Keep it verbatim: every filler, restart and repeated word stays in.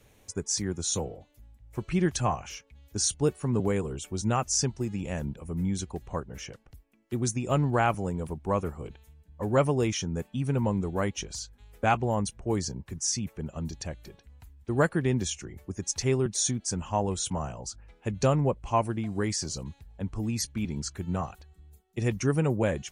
that sear the soul. For Peter Tosh, the split from the Wailers was not simply the end of a musical partnership. It was the unraveling of a brotherhood, a revelation that even among the righteous, Babylon's poison could seep in undetected. The record industry, with its tailored suits and hollow smiles, had done what poverty, racism, and police beatings could not. It had driven a wedge